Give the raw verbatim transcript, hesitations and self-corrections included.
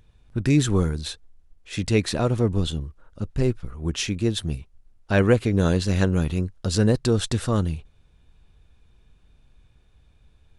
With these words, she takes out of her bosom a paper which she gives me. I recognize the handwriting as Annetto Stefani.